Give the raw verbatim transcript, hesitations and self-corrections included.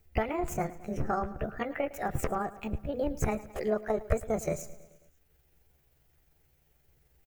Donaldson is home to hundreds of small and medium-sized local businesses.